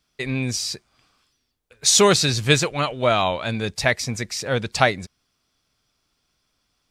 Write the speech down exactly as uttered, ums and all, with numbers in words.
Titans sources visit went well, and the Texans ex or the Titans